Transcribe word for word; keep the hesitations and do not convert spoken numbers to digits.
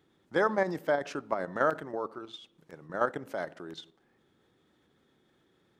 They're manufactured by American workers in American factories